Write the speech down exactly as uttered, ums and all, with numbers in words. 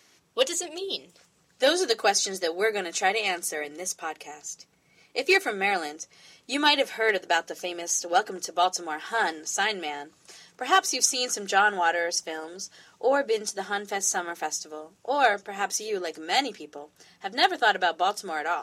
What does it mean? Those are the questions that we're going to try to answer in this podcast. If you're from Maryland, you might have heard about the famous Welcome to Baltimore Hun sign man. Perhaps you've seen some John Waters films, or been to the HunFest Summer Festival, or perhaps you, like many people, have never thought about Baltimore at all.